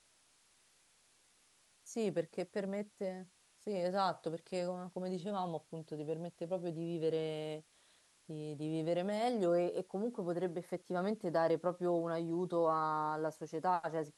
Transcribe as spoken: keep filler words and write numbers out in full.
Sì, perché permette, sì, esatto, perché come, come dicevamo, appunto, ti permette proprio di vivere, di, di vivere meglio e, e comunque potrebbe effettivamente dare proprio un aiuto alla società, cioè